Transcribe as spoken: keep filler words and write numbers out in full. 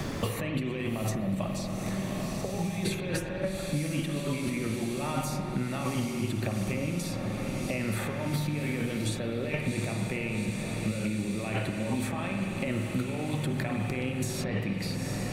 Thank you very much in advance. Obvious first step, you need to log into your Google Ads. Now you need to campaigns, and from here you're going to select the campaign that you would like to modify and go to campaign settings.